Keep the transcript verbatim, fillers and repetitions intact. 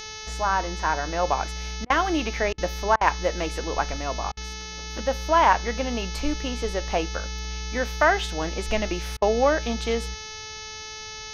slide inside our mailbox. Now we need to create the flap that makes it look like a mailbox. For the flap, you're going to need two pieces of paper. Your first one is going to be four inches